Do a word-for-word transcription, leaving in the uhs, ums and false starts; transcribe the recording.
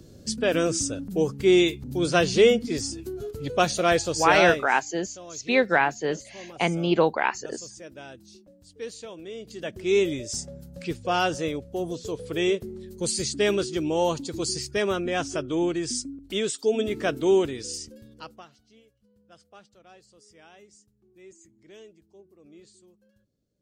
Esperança, porque os agentes de pastorais sociais, wiregrasses, speargrasses, and needlegrasses. Especialmente daqueles que fazem o povo sofrer com sistemas de morte, com sistemas ameaçadores, e os comunicadores, a partir das pastorais sociais, desse grande compromisso